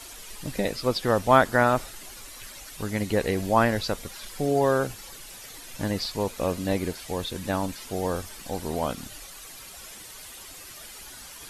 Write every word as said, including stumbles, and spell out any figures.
Okay, so let's do our black graph. We're going to get a y-intercept of four and a slope of negative four, so down four over one.